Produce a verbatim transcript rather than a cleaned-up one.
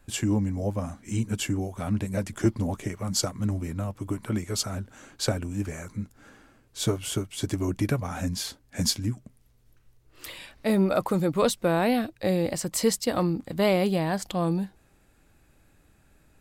tyve, min mor var enogtyve år gammel, dengang de købte Nordkaperen sammen med nogle venner og begyndte at ligge og sejle, sejle ud i verden. Så, så, så det var jo det, der var hans, hans liv. Øhm, og kunne finde på at spørge jer, øh, altså teste jer om, hvad er jeres drømme?